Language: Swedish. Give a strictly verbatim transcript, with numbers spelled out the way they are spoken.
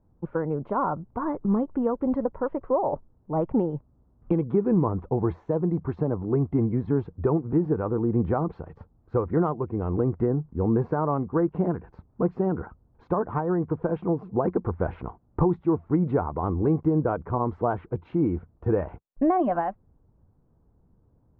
for a new job, but might be open to the perfect role, like me. In a given month, over seventy percent of LinkedIn users don't visit other leading job sites. So if you're not looking on LinkedIn, you'll miss out on great candidates, like Sandra. Start hiring professionals like a professional. Post your free job on linkedin dot com slash achieve today. Many of us